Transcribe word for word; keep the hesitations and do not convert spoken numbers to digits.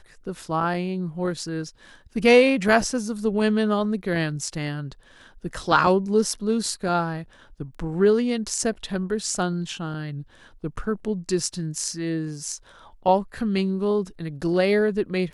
the flying horses, the gay dresses of the women on the grandstand, the cloudless blue sky, the brilliant September sunshine, the purple distances, all commingled in a glare that made